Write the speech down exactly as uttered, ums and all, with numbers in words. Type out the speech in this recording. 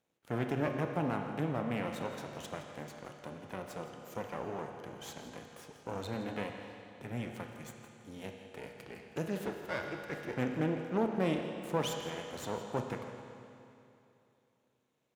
För vet du, rapparna, de var med oss också på Svartensgatan, alltså förra årtusendet. Och sen är det, den är ju faktiskt jätteäcklig. Det är förfärligt äcklig. Men, men låt mig först lära så återgå.